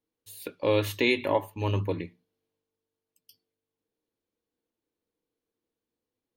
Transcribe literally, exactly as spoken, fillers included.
a state of monopoly.